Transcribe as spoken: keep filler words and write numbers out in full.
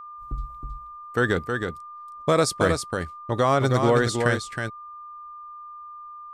Very good, very good. Let us pray. Let us pray. O God, in the glorious trans...